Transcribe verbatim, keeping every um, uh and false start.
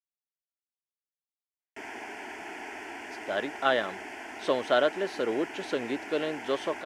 सुदारीत आयाम, संवसारांतले सर्वोच्च संगीत कलेंत जसो